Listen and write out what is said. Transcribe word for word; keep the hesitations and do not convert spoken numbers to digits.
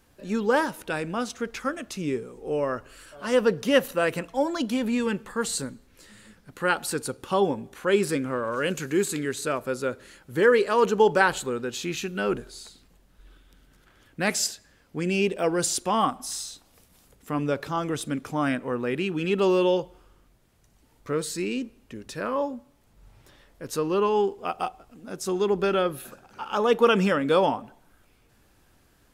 You left, I must return it to you. Or, I have a gift that I can only give you in person. Perhaps it's a poem praising her or introducing yourself as a very eligible bachelor that she should notice. Next, we need a response from the congressman, client, or lady. We need a little proceed, do tell. It's a little, uh, it's a little bit of, I like what I'm hearing, go on.